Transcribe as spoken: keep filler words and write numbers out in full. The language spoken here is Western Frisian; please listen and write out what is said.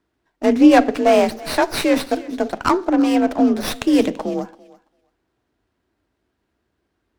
It wie op it lêst sa tsjuster dat er amper mear wat ûnderskiede koe.